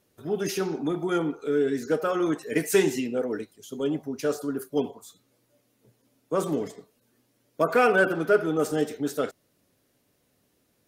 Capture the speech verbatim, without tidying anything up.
В будущем мы будем изготавливать рецензии на ролики, чтобы они поучаствовали в конкурсах. Возможно. Пока на этом этапе у нас на этих местах